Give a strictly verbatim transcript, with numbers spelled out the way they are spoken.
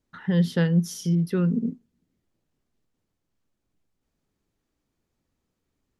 很神奇，就